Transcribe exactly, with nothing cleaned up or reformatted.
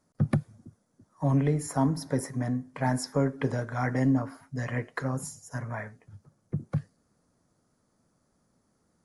Only some specimens transferred to the Garden of the Red Cross survived.